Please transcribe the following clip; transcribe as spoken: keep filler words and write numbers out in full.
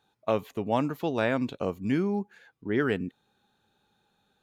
of the wonderful land of New Rhyrndy.